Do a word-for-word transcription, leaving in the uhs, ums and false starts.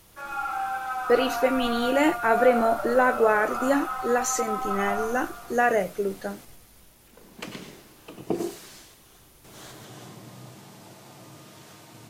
Per il femminile avremo la guardia, la sentinella, la recluta.